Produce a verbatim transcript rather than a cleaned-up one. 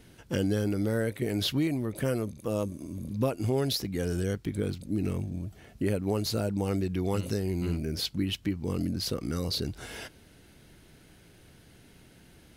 And then America and Sweden were kind of uh, butting horns together there because, you know, you had one side wanted me to do one thing, and then the Swedish people wanted me to do something else. And